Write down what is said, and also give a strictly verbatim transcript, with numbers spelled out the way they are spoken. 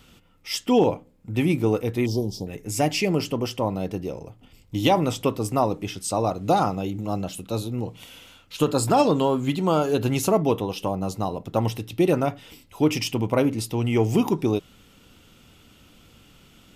Что двигало этой женщиной? Зачем и чтобы что она это делала? Явно что-то знала, пишет Солар. Да, она, она что-то, ну, что-то знала, но, видимо, это не сработало, что она знала. Потому что теперь она хочет, чтобы правительство у нее выкупило.